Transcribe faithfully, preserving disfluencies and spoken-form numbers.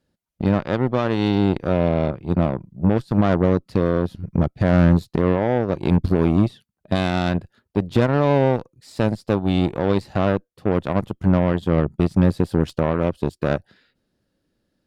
You know, everybody, uh, you know, most of my relatives, my parents, they were all like employees. And the general sense that we always had towards entrepreneurs or businesses or startups is that